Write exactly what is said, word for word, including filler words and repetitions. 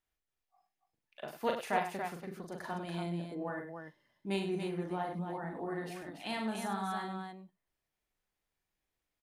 foot traffic for people to come in, or maybe they relied more on orders from Amazon.